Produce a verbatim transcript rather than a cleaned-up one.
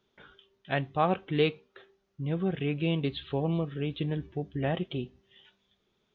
And Park Lake never regained its former regional popularity.